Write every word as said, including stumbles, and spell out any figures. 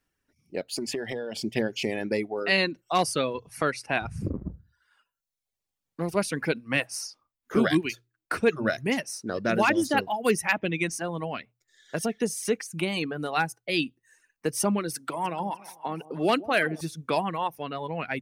Yep, Sincere Harris and Terrence Shannon, they were. And also, first half, Northwestern couldn't miss. Correct. Ooh, couldn't Correct. miss. No, that Why is does also... that always happen against Illinois? That's like the sixth game in the last eight that someone has gone off on one player has just gone off on Illinois. I